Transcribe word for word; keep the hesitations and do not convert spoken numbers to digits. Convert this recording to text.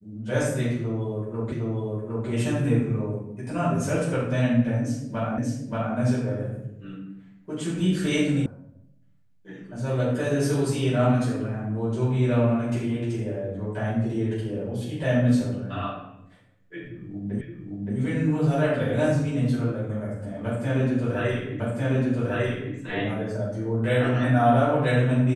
Dress देख लो, location देख लो, इतना रिसर्च करते हैं इंटेंस बनाने बनाने से पहले। कुछ भी फेक नहीं। ऐसा लगता है जैसे उसी इरा में चल रहे हैं हम, वो जो भी इरा उन्होंने क्रिएट किया है, जो टाइम क्रिएट किया है उसी टाइम में चल रहे हैं। इवन वो सारा ड्रैगन्स भी नेचुरल लगने लगते हैं, लगते हैं अरे जो तो रहते हैं, लगते हैं अरे जो तो रहते हैं सही हमारे साथ ही। वो डेड मैन आ रहा है, वो डेड मैन भी